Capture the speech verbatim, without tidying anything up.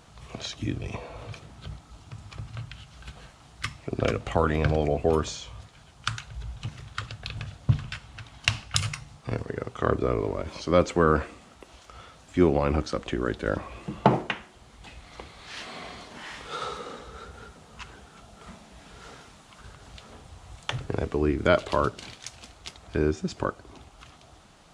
Excuse me. Good night of partying on a little horse. There we go, carbs out of the way. So that's where fuel line hooks up to right there. And I believe that part is this part.